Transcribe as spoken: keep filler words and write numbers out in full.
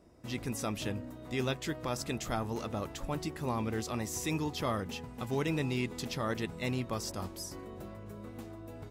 Energy consumption, the electric bus can travel about twenty kilometers on a single charge, avoiding the need to charge at any bus stops.